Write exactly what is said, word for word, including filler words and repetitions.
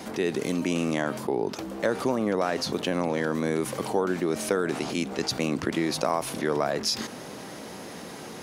in being air-cooled. Air cooling your lights will generally remove a quarter to a third of the heat that's being produced off of your lights.